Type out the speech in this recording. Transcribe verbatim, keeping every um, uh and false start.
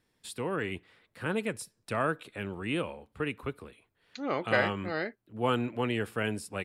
story kind of gets dark and real pretty quickly. Oh, okay. Um, All right. One one of your friends like